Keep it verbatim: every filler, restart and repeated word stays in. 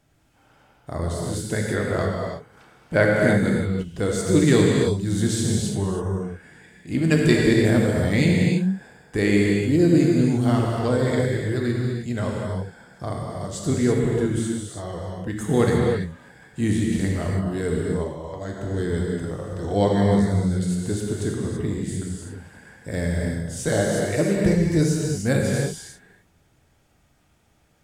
I was just thinking about back then the, the studio musicians were, even if they didn't have a name, they really knew how to play. They really, you know, uh, studio produced uh, recording usually came out really well. I like the way that uh, the organ was in this, this particular piece. And sax, everything just meant